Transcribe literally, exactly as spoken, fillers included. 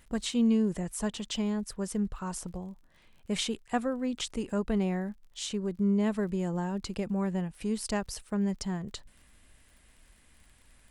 But she knew that such a chance was impossible. If she ever reached the open air, she would never be allowed to get more than a few steps from the tent.